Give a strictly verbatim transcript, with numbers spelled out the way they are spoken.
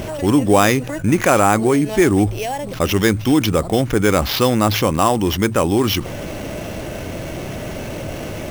Uruguai, Nicarágua e Peru. A juventude da Confederação Nacional dos Metalúrgicos